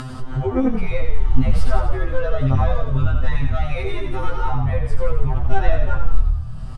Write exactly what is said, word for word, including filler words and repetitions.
next ವಿಡಿಯೋಗಳೆಲ್ಲ ಯಾವ ಯಾವ ಬರುತ್ತೆ, ಹೇಗೆ ಅಂತ ಅಪ್ಡೇಟ್ಸ್ಗಳು ಕೊಡ್ತಾರೆ ಅಂತ